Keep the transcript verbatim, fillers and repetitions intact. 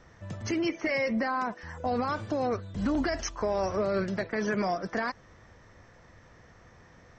Čini se da ovako dugačko, da kažemo, traje